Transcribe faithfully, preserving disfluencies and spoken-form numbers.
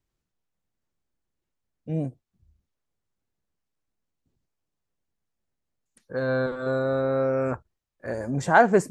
امم آه... آه، مش عارف